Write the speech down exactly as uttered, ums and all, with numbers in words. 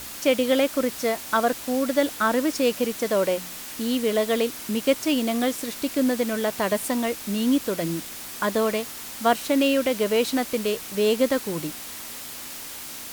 ചെടികളെക്കുറിച്ച് അവർ കൂടുതൽ അറിവ് ശേഖരിച്ചതോടെ ഈ വിളകളിൽ മികച്ച ഇനങ്ങൾ സൃഷ്ടിക്കുന്നതിനുള്ള തടസ്സങ്ങൾ നീങ്ങിത്തുടങ്ങി. അതോടെ വർഷനെയുടെ ഗവേഷണത്തിന്റെ വേഗത കൂടി.